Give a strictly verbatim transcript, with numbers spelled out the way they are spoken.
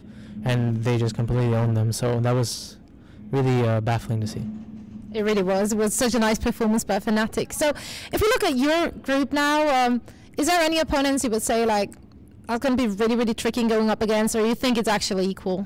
and they just completely owned them. So that was really uh, baffling to see. It really was. It was such a nice performance by Fnatic. So if you look at your group now, um, is there any opponents you would say like are going to be really, really tricky going up against, or you think it's actually equal?